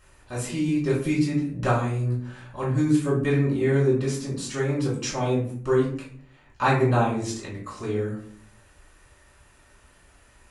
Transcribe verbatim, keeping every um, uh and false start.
As he, defeated, dying, on whose forbidden ear the distant strains of triumph break, agonized and clear.